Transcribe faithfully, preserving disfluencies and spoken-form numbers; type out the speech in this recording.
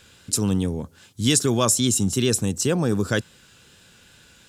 на него. Если у вас есть интересная тема и вы хотите